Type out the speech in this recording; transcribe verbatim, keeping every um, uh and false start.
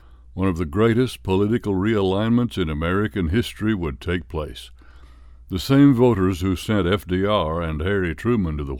one of the greatest political realignments in American history would take place. The same voters who sent F D R and Harry Truman to the